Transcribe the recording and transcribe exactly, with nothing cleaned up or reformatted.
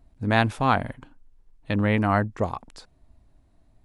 The man fired, and Reynard dropped.